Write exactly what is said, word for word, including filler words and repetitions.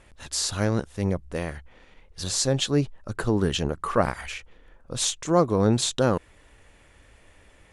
That silent thing up there is essentially a collision, a crash, a struggle in stone.